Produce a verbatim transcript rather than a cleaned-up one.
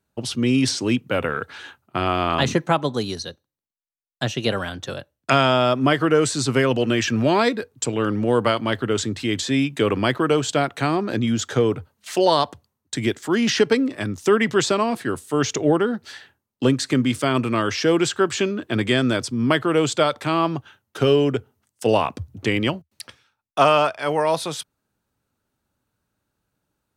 helps me sleep better. Um, I should probably use it. I should get around to it. Uh, Microdose is available nationwide. To learn more about microdosing T H C, go to microdose dot com and use code FLOP to get free shipping and thirty percent off your first order. Links can be found in our show description. And again, that's microdose dot com, code FLOP. Daniel? Uh, and we're also